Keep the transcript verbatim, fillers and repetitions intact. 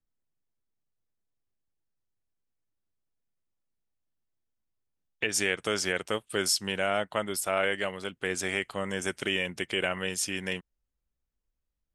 Es cierto, es cierto. Pues mira, cuando estaba, digamos, el P S G con ese tridente que era Messi, Neymar.